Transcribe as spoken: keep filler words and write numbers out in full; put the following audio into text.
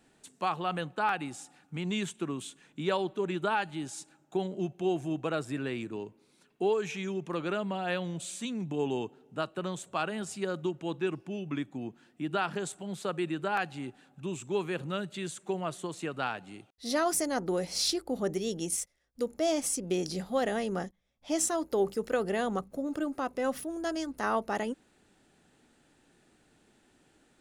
parlamentares, ministros e autoridades com o povo brasileiro. Hoje o programa é um símbolo da transparência do poder público e da responsabilidade dos governantes com a sociedade. Já o senador Chico Rodrigues, do P S B de Roraima, ressaltou que o programa cumpre um papel fundamental para